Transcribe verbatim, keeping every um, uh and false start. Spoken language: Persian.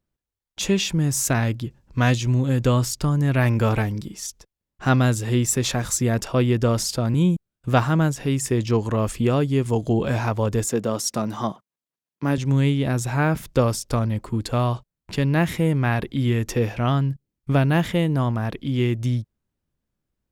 چشم سگ مجموعه داستان رنگارنگی است، هم از حیث شخصیت‌های داستانی و هم از حیث جغرافیای وقوع حوادث داستان‌ها. مجموعه‌ای از هفت داستان کوتاه که نخ مرئی تهران و نخ نامرئی دی